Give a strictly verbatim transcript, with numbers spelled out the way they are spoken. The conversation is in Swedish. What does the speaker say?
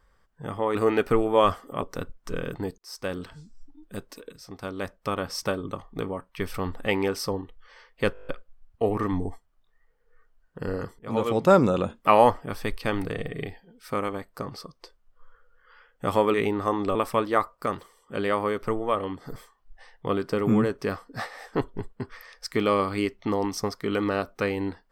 Jag har ju hunnit prova att ett, ett nytt ställ, ett sånt här lättare ställ då. Det vart ju från Engelsson, heter Ormo. Uh, jag har du har väl... fått hem det eller? Ja, jag fick hem det i förra veckan, så att jag har väl inhandlat i alla fall jackan. Eller jag har ju provat dem. Det var lite roligt, mm. ja. Skulle ha hit någon som skulle mäta in